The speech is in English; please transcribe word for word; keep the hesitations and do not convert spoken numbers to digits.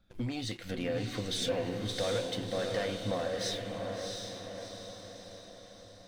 Music video for the song was directed by Dave Myers.